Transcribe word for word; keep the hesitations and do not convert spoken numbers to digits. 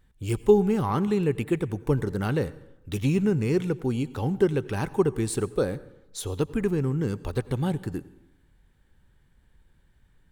எப்பவுமே ஆன்லைன்ல டிக்கெட்ட புக் பண்றதுனால திடீர்னு நேர்ல போயி கவுண்டர்ல கிளார்க்கோட பேசுறப்ப சொதப்பிடுவேனோன்னு பதட்டமா இருக்குது.